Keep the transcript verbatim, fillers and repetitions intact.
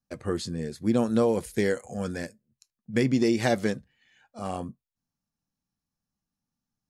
that person is. We don't know if they're on that. Maybe they haven't um,